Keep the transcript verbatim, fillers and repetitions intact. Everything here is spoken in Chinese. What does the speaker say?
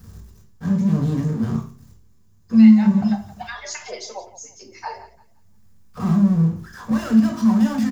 然后挺有意思的。对，然后然后这上也是我们自己开的。嗯，我有一个朋友是